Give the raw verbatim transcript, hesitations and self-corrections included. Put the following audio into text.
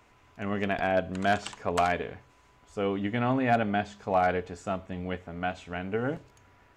and we're going to add Mesh Collider. So you can only add a Mesh Collider to something with a mesh renderer.